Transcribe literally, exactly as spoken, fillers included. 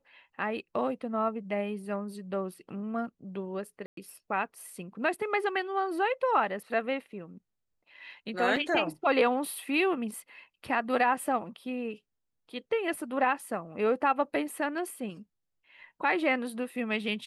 Aí, oito, nove, dez, onze, doze. Uma, duas, três, quatro, cinco. Nós temos mais ou menos umas oito horas para ver filme. Então, a Não, gente tem que então. escolher uns filmes que a duração, que, que tem essa duração. Eu tava pensando assim, quais gêneros do filme a gente